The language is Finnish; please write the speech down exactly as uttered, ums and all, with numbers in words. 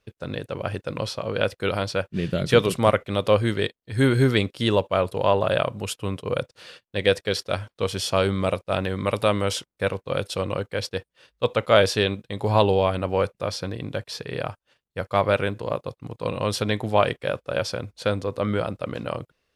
sitten niitä vähiten osaavia. Että kyllähän se sijoitusmarkkinat on hyvin, hy, hyvin kilpailtu ala ja musta tuntuu, että ne, ketkä sitä tosissaan ymmärtää, niin ymmärtää myös kertoa, että se on oikeasti, totta kai siinä niin kuin haluaa aina voittaa sen indeksin ja, ja kaverin tuotot, mutta on, on se niin kuin vaikeaa ja sen, sen tota myöntäminen on